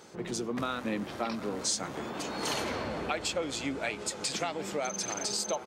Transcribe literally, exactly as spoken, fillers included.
because of a man named Vandal Savage. I chose U eight to travel throughout time, to stop